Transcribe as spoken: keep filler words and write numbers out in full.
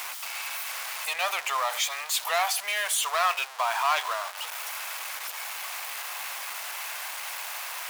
In other directions, Grasmere is surrounded by high ground.